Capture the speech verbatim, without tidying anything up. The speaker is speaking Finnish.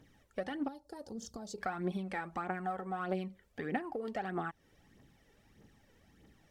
Joten vaikka et uskoisikaan mihinkään paranormaaliin, pyydän kuuntelemaan.